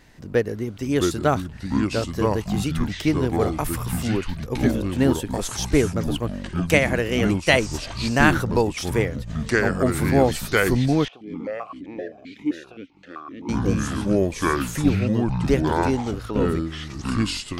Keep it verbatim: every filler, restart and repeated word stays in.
Bij de, op de eerste dag, dat, uh, dat je ziet hoe die kinderen worden afgevoerd. Ook of het toneelstuk was gespeeld, maar het was gewoon een keiharde realiteit die nagebootst werd. Om, om vervolgens vermoord te worden. Gisteren, die, die vierhonderddertig kinderen geloof ik. Gisteren.